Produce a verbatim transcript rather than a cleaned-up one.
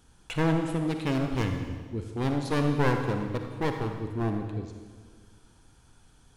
Torn from the campaign, with limbs unbroken but crippled with rheumatism.